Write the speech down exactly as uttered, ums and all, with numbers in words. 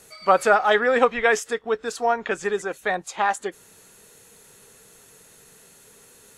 But uh, I really hope you guys stick with this one, because it is a fantastic